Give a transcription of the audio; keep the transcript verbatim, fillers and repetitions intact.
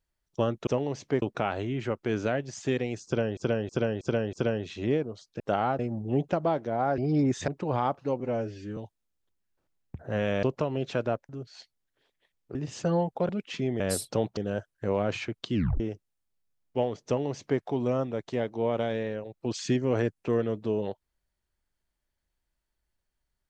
Quanto São Especuladores do Carrijo, apesar de serem estran- estran- estran- estran- estrangeiros, tá, tem muita bagagem e isso é muito rápido ao Brasil. É, totalmente adaptados. Eles são core do time, é, então, né? Eu acho que. Bom, estão especulando aqui agora é um possível retorno do